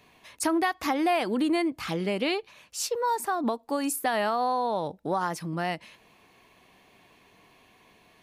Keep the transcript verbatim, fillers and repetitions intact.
정답 달래. 우리는 달래를 심어서 먹고 있어요. 와, 정말